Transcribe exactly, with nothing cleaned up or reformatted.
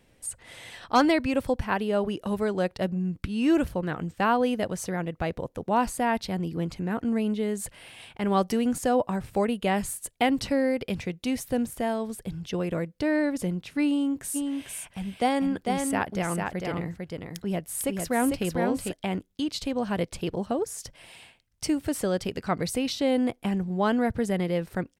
On their beautiful patio, we overlooked a beautiful mountain valley that was surrounded by both the Wasatch and the Uinta mountain ranges. And while doing so, our forty guests entered, introduced themselves, enjoyed hors d'oeuvres and drinks, drinks and then, and then we sat down, we sat for, down dinner. for dinner. We had six, we had round, six tables, round tables, and each table had a table host to facilitate the conversation and one representative from